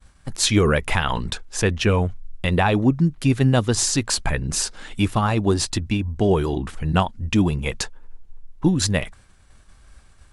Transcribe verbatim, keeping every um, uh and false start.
"That's your account," said Joe, "and I wouldn't give another sixpence if I was to be boiled for not doing it. Who's next?"